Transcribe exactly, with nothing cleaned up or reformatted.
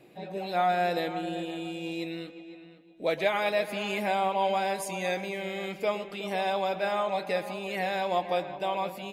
العالمين. وجعل فيها رواسي من فوقها وبارك فيها وقدر فيها